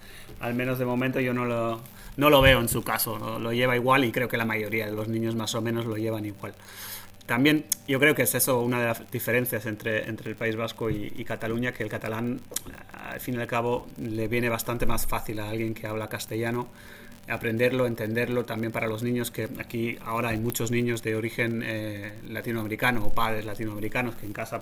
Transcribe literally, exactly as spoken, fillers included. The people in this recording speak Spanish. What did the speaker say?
Al menos de momento yo no lo, no lo veo en su caso. Lo, lo lleva igual y creo que la mayoría de los niños más o menos lo llevan igual. También yo creo que es eso una de las diferencias entre, entre el País Vasco y, y Cataluña, que el catalán al fin y al cabo le viene bastante más fácil a alguien que habla castellano aprenderlo, entenderlo, también para los niños, que aquí ahora hay muchos niños de origen eh, latinoamericano o padres latinoamericanos que en casa